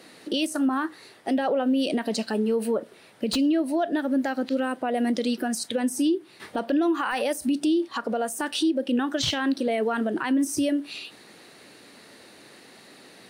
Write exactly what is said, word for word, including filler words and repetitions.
E sangma anda ulami nak kajakan new vote. Kajing new vote nak bentar ketura parliamentary constituency la penlong H I S B T hak bala sakhi bagi nongkershan kilayawan ban Aiman Siem